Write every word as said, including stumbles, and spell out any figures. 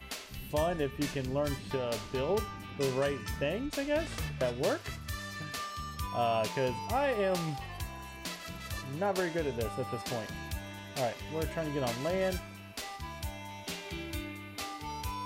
fun if you can learn to build the right things, I guess, that work. Because uh, I am not very good at this at this point. Alright, we're trying to get on land.